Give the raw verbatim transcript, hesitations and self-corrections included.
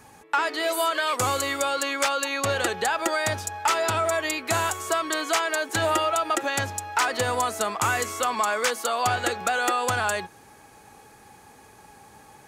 I just wanna rollie, rollie, rollie with a dapper ranch. I already got some designer to hold on my pants. I just want some ice on my wrist so I look better when I